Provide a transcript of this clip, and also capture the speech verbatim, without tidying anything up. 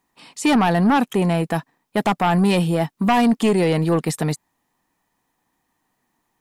Siemailen Martineita ja tapaan miehiä vain kirjojen julkistamista.